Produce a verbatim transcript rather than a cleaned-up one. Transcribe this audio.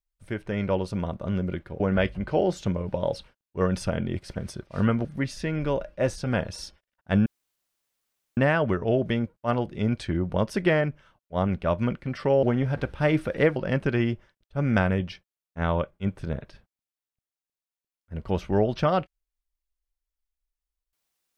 fifteen dollars a month, unlimited call. When making calls to mobiles were insanely expensive. I remember every single S M S. And now we're all being funneled into, once again, one government control when you had to pay for every entity to manage our internet. And of course, we're all charged